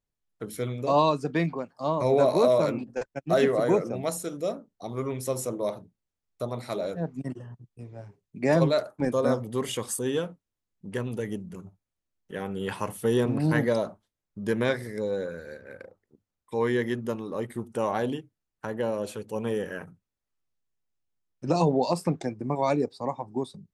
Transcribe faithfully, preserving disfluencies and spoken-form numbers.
الفيلم ده. اه ذا بينجوين، اه هو ده اه جوثام، الم... ده كان نزل في ايوه ايوه جوثام. الممثل ده عملوا له مسلسل لوحده، ثمان يا حلقات. ابن اللعيبة جامد طالع طالع ده. بدور شخصية جامدة جدا، يعني حرفيا مم. حاجة. دماغ آه، قوية جدا، الاي كيو بتاعه عالي، حاجة شيطانية يعني. لا هو اصلا كان دماغه عالية بصراحة في جوثام.